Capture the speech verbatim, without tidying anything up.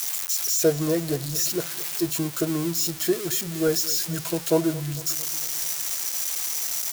Savignac-de-l'Isle est une commune située au sud-ouest du canton de Guîtres.